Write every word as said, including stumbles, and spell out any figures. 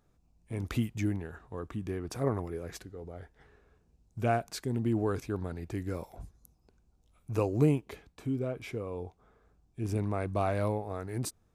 and Pete Junior or Pete Davidson, I don't know what he likes to go by, that's going to be worth your money to go. The link to that show is in my bio on Instagram.